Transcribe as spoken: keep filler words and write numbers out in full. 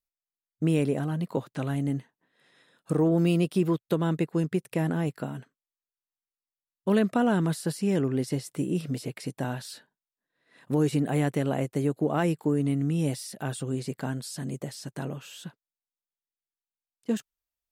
Mielialani kohtalainen, ruumiini kivuttomampi kuin pitkään aikaan. Olen palaamassa sielullisesti ihmiseksi taas. Voisin ajatella, että joku aikuinen mies asuisi kanssani tässä talossa. Jos